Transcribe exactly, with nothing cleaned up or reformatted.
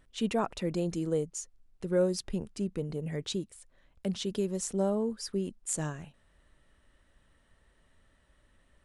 She dropped her dainty lids, the rose pink deepened in her cheeks, and she gave a slow, sweet sigh.